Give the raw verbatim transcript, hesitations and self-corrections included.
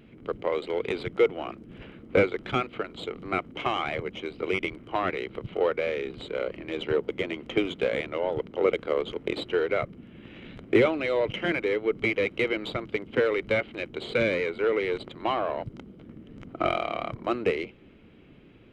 proposal is a good one. There's a conference of Mapai, which is the leading party, for four days uh, in Israel beginning Tuesday, and all the politicos will be stirred up. The only alternative would be to give him something fairly definite to say as early as tomorrow, uh, Monday,